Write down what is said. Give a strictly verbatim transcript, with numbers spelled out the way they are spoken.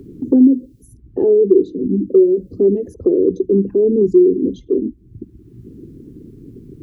From its elevation, or Climax College in Kalamazoo, Michigan.